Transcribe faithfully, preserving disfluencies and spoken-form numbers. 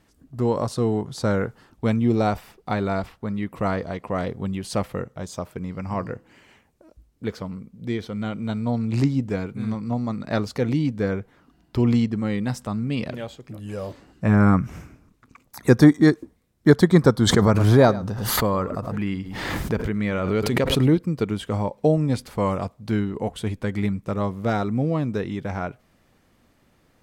Då, alltså så här, when you laugh, I laugh, when you cry, I cry, when you suffer, I suffer even harder. Liksom, det är så, när, när någon lider, mm. n- någon man älskar lider, då lider man ju nästan mer. Ja, såklart. Ja. Eh, jag, ty- jag, jag tycker inte att du ska vara rädd för att bli deprimerad. Och jag tycker absolut inte att du ska ha ångest för att du också hittar glimtar av välmående i det här.